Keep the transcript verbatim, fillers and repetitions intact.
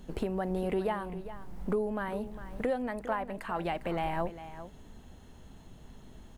พิมพ์วันนี้หรือยังรู้ไหมเรื่องนั้นกลายเป็นข่าวใหญ่ไปแล้ว